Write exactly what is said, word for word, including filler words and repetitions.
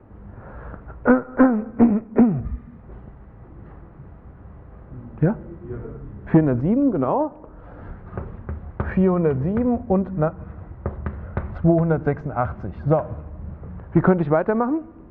Ja? vierhundertsieben, genau. vierhundertsieben und na, zweihundertsechsundachtzig. So, wie könnte ich weitermachen?